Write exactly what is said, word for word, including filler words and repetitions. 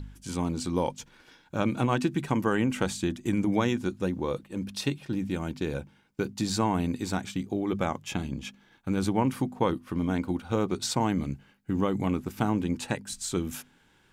designers a lot. Um, and I did become very interested in the way that they work, and particularly the idea that design is actually all about change. And there's a wonderful quote from a man called Herbert Simon, who wrote one of the founding texts of